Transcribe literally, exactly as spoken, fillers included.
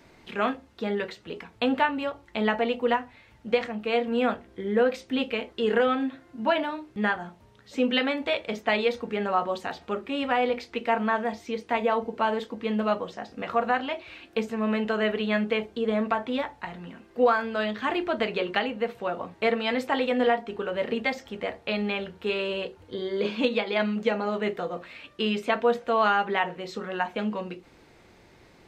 Ron quien lo explica. En cambio, en la película dejan que Hermione lo explique y Ron, bueno, nada. Simplemente está ahí escupiendo babosas. ¿Por qué iba él a explicar nada si está ya ocupado escupiendo babosas? Mejor darle ese momento de brillantez y de empatía a Hermione. Cuando en Harry Potter y el Cáliz de Fuego Hermione está leyendo el artículo de Rita Skeeter en el que ella le han llamado de todo y se ha puesto a hablar de su relación con Victoria